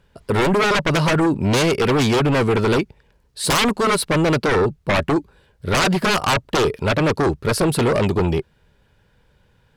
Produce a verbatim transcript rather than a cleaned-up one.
రెండు వేల పదహారు మే ఇరవై ఏడున విడుదలై సానుకూల స్పందనతో పాటు రాధికా ఆప్టే నటనకు ప్రశంసలు అందుకుంది.